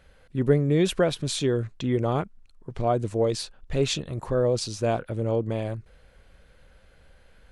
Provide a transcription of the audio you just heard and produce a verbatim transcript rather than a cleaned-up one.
You bring news, perhaps, monsieur, do you not? Replied the voice, patient and querulous as that of an old man.